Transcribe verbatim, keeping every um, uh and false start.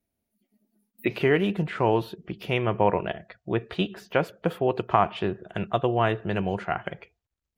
Security controls became a bottleneck, with peaks just before departures and otherwise minimal traffic.